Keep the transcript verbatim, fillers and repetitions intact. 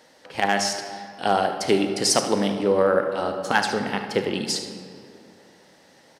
cast uh, to, to supplement your uh, classroom activities.